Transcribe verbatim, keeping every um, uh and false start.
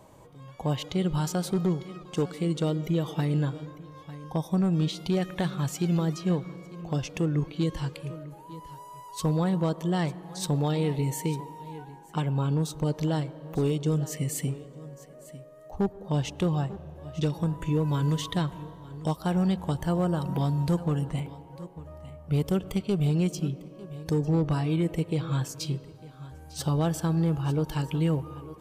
কষ্টের ভাষা শুধু চোখের জল দিয়ে হয় না, কখনো মিষ্টি একটা হাসির মাঝেও কষ্ট লুকিয়ে থাকে। সময় বদলায় সময়ের রেশে, আর মানুষ বদলায় প্রয়োজন শেষে। খুব কষ্ট হয় যখন প্রিয় মানুষটা অকারণে কথা বলা বন্ধ করে দেয়। ভেতর থেকে ভেঙেছি, তবুও বাইরে থেকে হাসছি। সবার সামনে ভালো থাকলেও